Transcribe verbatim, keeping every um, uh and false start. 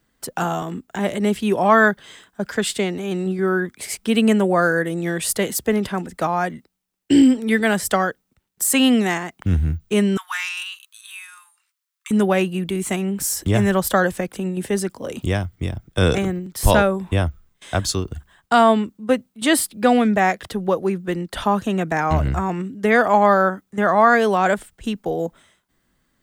Um, and if you are a Christian and you're getting in the Word and you're st- spending time with God, you're going to start seeing that mm-hmm. in the way you in the way you do things, yeah. and it'll start affecting you physically. Yeah, yeah. Uh, and Paul, so, yeah, absolutely. Um, but just going back to what we've been talking about, mm-hmm. um, there are there are a lot of people